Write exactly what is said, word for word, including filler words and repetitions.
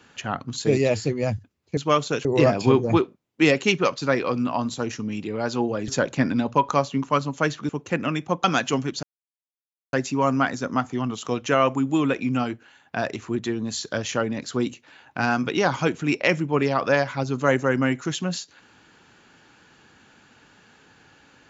Charlton Sea. Yeah, yeah, so, yeah. As well, so yeah, we'll, yeah. We'll, yeah, keep it up to date on, on social media as always. At Kent and L Podcast, you can find us on Facebook for Kent Only Podcast. I'm at John Phipps eighty-one. Matt is at Matthew underscore Gerard. We will let you know uh, if we're doing a, a show next week. Um, but yeah, hopefully everybody out there has a very, very Merry Christmas.